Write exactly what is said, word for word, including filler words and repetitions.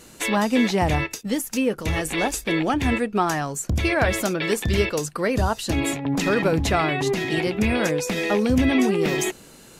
Volkswagen Jetta. This vehicle has less than one hundred miles. Here are some of this vehicle's great options: turbocharged, heated mirrors, aluminum wheels,